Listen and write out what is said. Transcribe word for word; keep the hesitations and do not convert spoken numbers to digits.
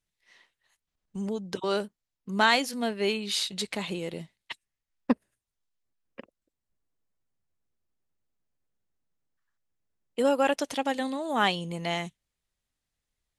Mudou mais uma vez de carreira. Eu agora tô trabalhando online, né?